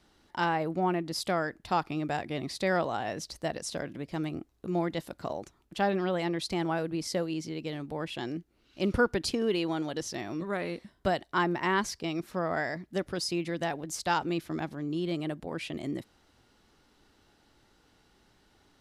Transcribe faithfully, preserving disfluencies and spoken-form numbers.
I wanted to start talking about getting sterilized, that it started becoming more difficult, which I didn't really understand why it would be so easy to get an abortion. In perpetuity, one would assume. Right. But I'm asking for the procedure that would stop me from ever needing an abortion in the